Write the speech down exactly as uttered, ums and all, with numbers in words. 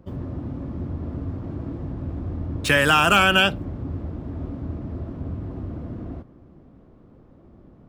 C'è la rana.